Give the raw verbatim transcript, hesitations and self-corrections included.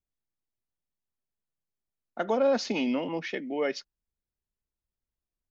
Agora, assim, não, não chegou a